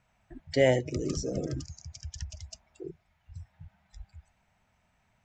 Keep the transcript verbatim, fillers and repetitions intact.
Deadly Zone.